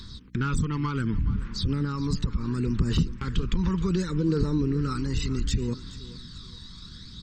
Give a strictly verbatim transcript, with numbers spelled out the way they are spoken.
Na suna malamin. Sunana Mustapha Malumfashi. A to tun farko dai abin da zamu nuna nan shine cewa